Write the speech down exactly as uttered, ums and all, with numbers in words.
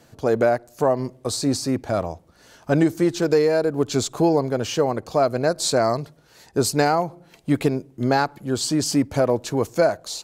playback from a C C pedal. A new feature they added, which is cool, I'm going to show on a clavinet sound, is now you can map your C C pedal to effects.